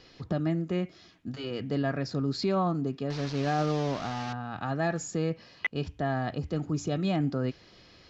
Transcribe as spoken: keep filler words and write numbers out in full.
justamente de, de la resolución, de que haya llegado a, a darse esta, este enjuiciamiento de